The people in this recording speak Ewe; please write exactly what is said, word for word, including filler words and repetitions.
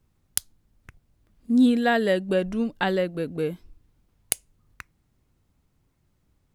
Nyi la le gbe ɖum ale gbegbe.